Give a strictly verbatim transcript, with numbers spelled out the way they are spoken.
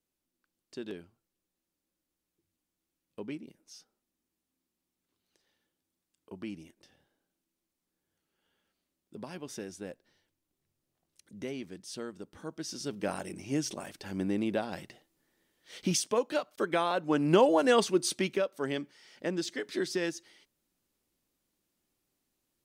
to do? Obedience. Obedient. The Bible says that David served the purposes of God in his lifetime, and then he died. He spoke up for God when no one else would speak up for him. And the scripture says